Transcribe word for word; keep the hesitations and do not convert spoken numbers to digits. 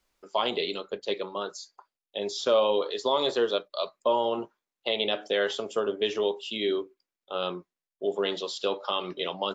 find it. You know, it could take a month. And so as long as there's a, a bone hanging up there, some sort of visual cue, um, wolverines will still come, you know, months